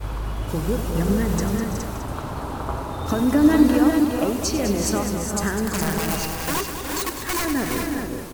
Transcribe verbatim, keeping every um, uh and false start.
고급 명란젓. 건강한 기업 에이치엠에서 장 건강 하나하나를